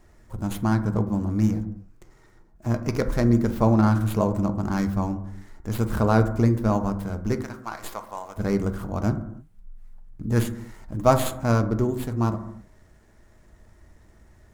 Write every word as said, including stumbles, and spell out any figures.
Dan smaakt het ook wel naar meer. Uh, ik heb geen microfoon aangesloten op mijn iPhone. Dus het geluid klinkt wel wat uh, blikkerig, maar is toch wel wat redelijk geworden. Dus het was uh, bedoeld zeg maar